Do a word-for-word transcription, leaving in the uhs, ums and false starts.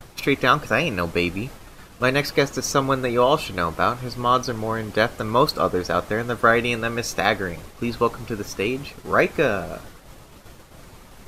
straight down, because I ain't no baby. My next guest is someone that you all should know about. His mods are more in-depth than most others out there, and the variety in them is staggering. Please welcome to the stage, Rika!